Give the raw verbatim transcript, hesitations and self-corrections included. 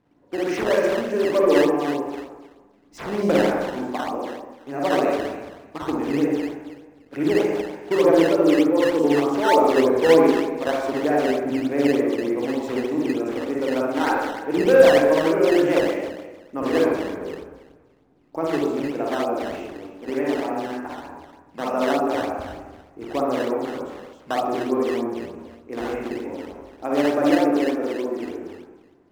come ci vuole sentire quello sembra un palo, una parola, ma come vedete, vedete, quello che è stato ricordo con una scuola, dove poi farà studiare il livello dei comuni solitudini della scoperta della finale, e rivela che come quello del genere, no, vedete, quando si mette la palla da rivela la palla, va dall'altra parte, e quando è l'uomo sbatte il gol e la mette fuori. Aveva sbagliato il tempo del gol.